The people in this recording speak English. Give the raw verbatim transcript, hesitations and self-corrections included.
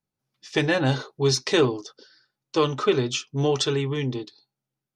Finnenech was killed, Donquillage mortally wounded.